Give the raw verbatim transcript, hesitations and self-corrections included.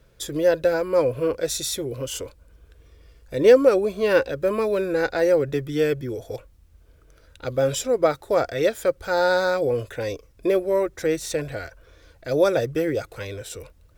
tumi ada ma wo ho asisi wo ho so. Nneɛma a wohia ɛbɛma wo nna ayɛ wo da biara bi wɔ hɔ. Abansoro baako a ɛyɛ fɛ paa wɔ nkran ne World Trade Center ɛwɔ Liberia kwan no so.